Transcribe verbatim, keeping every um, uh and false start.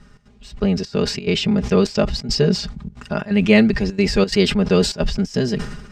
spleens association with those substances. Uh, and again, because of the association with those substances, it